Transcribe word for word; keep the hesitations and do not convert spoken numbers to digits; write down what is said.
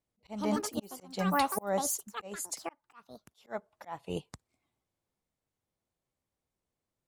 Pendant usage in torus-based cryptography.